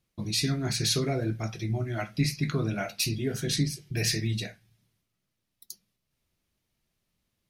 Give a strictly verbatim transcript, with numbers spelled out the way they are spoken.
Comisión Asesora del Patrimonio Artístico de la Archidiócesis de Sevilla.